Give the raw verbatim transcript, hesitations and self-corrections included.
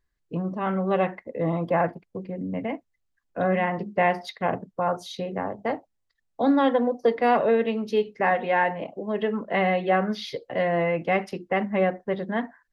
imtihan olarak e, geldik bugünlere. Öğrendik, ders çıkardık bazı şeylerde. Onlar da mutlaka öğrenecekler yani. Umarım e, yanlış e, gerçekten hayatlarını